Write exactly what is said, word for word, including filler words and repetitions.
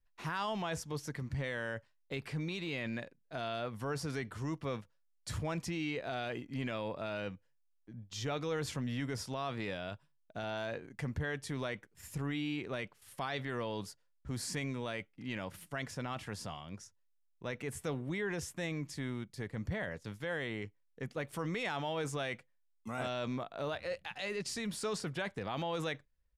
how am I supposed to compare a comedian uh, versus a group of twenty, uh, you know, uh, jugglers from Yugoslavia uh, compared to like three, like five-year-olds who sing like, you know, Frank Sinatra songs? Like, it's the weirdest thing to to compare. It's a very, it's like, for me, I'm always like, right. um, like it, it seems so subjective. I'm always like,